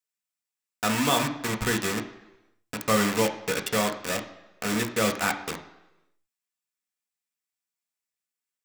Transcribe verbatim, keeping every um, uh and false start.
A mum in prison and throwing rocks at a chancellor. I mean, this girl's acting.